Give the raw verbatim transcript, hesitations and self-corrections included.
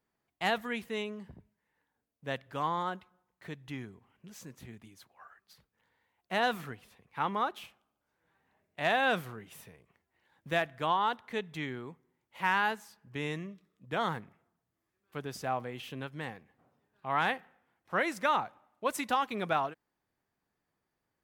Everything that God could do. Listen to these words. Everything. How much? Everything that God could do has been done for the salvation of men. All right? Praise God. What's he talking about?